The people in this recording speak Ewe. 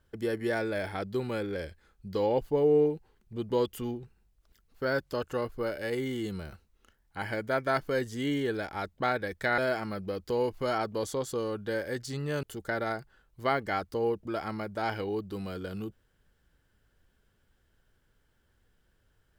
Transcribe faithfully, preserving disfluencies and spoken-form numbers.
biabia le hadome le dɔwɔƒewo gbɔtu ƒe tɔtrɔƒe eye me. Ahedada ƒe dzi le akpa ɖeka le amegbetɔwo ƒe agbɔsɔsɔ ɖe edzi nye tukaɖa va gatɔwo kple ame dahewo dome le nu